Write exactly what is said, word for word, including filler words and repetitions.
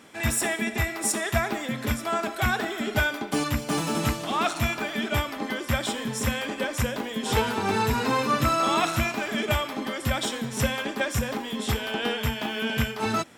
Sevdim seveni kızlar garibem, akıdıram gözyaşın seni sevmişim, akıdıram gözyaşın seni sevmişim.